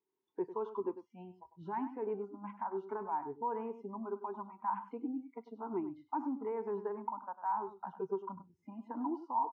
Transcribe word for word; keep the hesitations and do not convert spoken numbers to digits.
pessoas com deficiência já inseridas no mercado de trabalho. Porém, esse número pode aumentar significativamente. As empresas devem contratar as pessoas com deficiência não só